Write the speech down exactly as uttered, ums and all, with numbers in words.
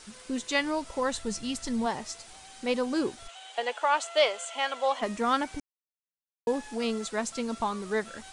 whose general course was east and west, made a loop, and across this Hannibal had drawn a position with both wings resting upon the river.